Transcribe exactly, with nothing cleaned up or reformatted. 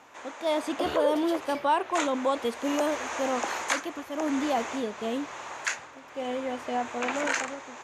Ok, así que podemos escapar con los botes, pero, pero hay que pasar un día aquí, ¿ok? Ok, ya sea, podemos hacerlo.